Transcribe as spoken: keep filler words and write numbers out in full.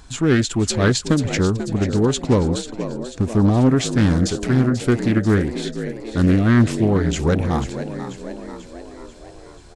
is raised to its highest temperature with the doors closed, the thermometer stands at three hundred fifty degrees, and the iron floor is red hot.